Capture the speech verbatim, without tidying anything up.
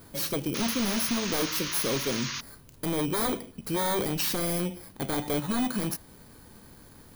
is that the international rights of children, and they wrote, drew, and sang about their home country